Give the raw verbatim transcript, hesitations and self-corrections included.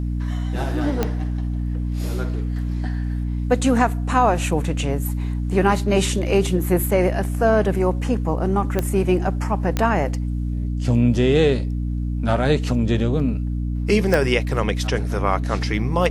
Yeah, yeah. Yeah, lucky. But you have power shortages. The United Nations agencies say that a third of your people are not receiving a proper diet. 경제의 나라의 경제력은 Even though the economic strength of our country might